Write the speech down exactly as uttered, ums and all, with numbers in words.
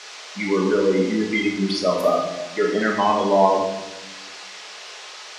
You were really, you were beating yourself up. Your inner monologue